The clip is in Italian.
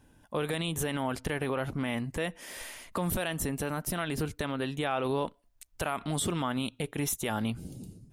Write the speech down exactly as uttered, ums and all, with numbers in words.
Organizza inoltre regolarmente conferenze internazionali sul tema del dialogo tra musulmani e cristiani.